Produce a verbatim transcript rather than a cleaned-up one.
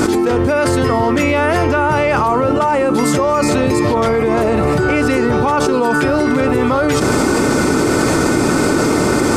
Third person or me and I are reliable sources quoted. Is it impartial or filled with emotion?